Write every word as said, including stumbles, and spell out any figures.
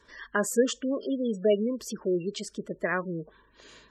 а също и да избегнем психологическите травми.